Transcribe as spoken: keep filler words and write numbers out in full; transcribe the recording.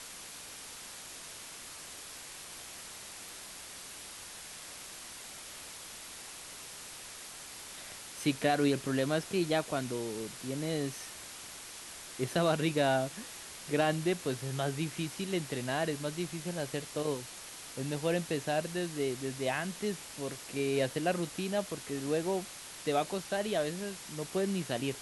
Sí, claro, y el problema es que ya cuando tienes esa barriga grande, pues es más difícil entrenar, es más difícil hacer todo. Es mejor empezar desde, desde antes porque hacer la rutina, porque luego te va a costar y a veces no puedes ni salir.